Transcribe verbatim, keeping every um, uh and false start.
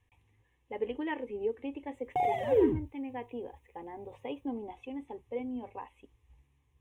La película recibió críticas extremadamente negativas, ganando seis nominaciones al Premio Razzie.